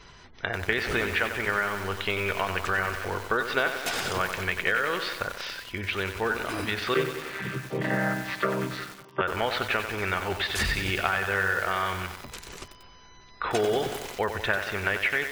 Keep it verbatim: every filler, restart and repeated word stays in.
And basically I'm jumping around looking on the ground for birds' nests so I can make arrows. That's hugely important, obviously. And stones. But I'm also jumping in the hopes to see either um, coal or potassium nitrate.